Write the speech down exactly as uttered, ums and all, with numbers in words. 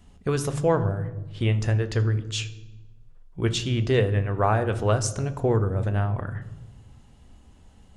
It was the former he intended to reach, which he did in a ride of less than a quarter of an hour.